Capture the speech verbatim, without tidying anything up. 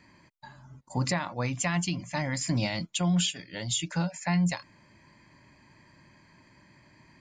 胡价为嘉靖三十四年中式壬戌科三甲。